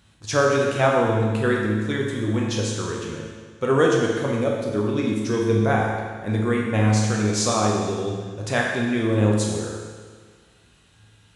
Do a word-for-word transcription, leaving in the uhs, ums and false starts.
The charge of the cavalrymen carried them clear through the Winchester regiment, but a regiment coming up to their relief drove them back, and the great mass, turning aside a little, attacked anew and elsewhere.